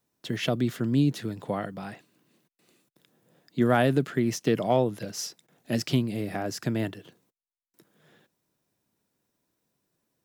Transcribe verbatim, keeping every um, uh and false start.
there shall be for me to inquire by." Uriah the priest did all of this as King Ahaz commanded.